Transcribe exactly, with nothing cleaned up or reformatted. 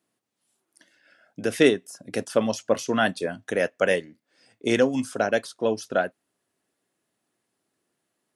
De fet, aquest famós personatge, creat per ell, era un frare exclaustrat.